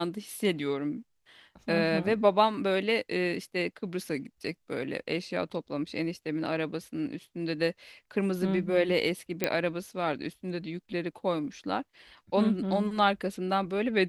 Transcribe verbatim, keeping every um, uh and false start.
anda hissediyorum. Hı Ee, hı. Ve babam böyle e, işte Kıbrıs'a gidecek, böyle eşya toplamış, eniştemin arabasının üstünde de kırmızı Hı bir hı. böyle eski bir arabası vardı, üstünde de yükleri koymuşlar, Hı onun, hı. onun arkasından böyle ve